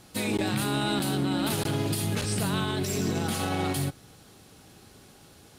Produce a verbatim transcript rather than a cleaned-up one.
Kaya